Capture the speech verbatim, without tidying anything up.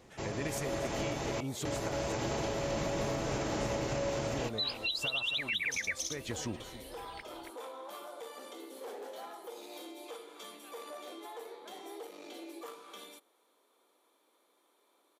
delle sette che in sostanza sarà politica, specie su